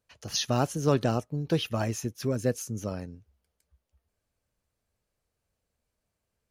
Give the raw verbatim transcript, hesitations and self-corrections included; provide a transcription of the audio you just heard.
dass schwarze Soldaten durch weiße zu ersetzen seien.